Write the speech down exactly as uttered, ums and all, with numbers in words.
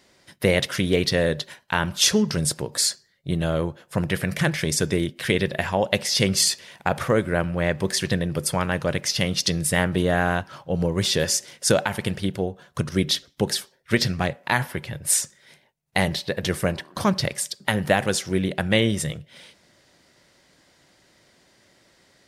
They had created um, children's books, you know, from different countries. So they created a whole exchange uh, program where books written in Botswana got exchanged in Zambia or Mauritius. So African people could read books written by Africans and a different context. And that was really amazing.